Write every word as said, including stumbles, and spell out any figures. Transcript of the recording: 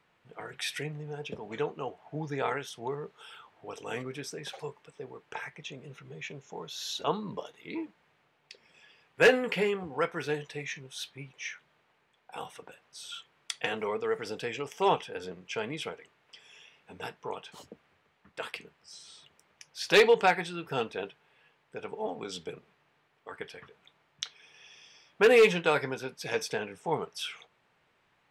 are extremely magical. We don't know who the artists were, what languages they spoke, but they were packaging information for somebody. Then came representation of speech, alphabets, and or the representation of thought, as in Chinese writing. And that brought documents, stable packages of content that have always been architected. Many ancient documents had standard formats.